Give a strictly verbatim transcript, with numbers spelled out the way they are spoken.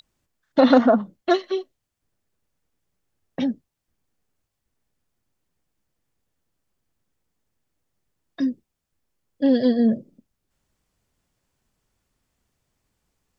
嗯嗯嗯